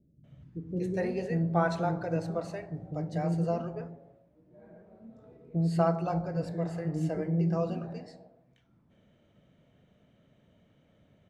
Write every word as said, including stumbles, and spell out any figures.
किस तरीके से? पाँच लाख का दस परसेंट पचास हज़ार रुपये, सात लाख का दस परसेंट सेवेंटी थाउजेंड रुपीज़,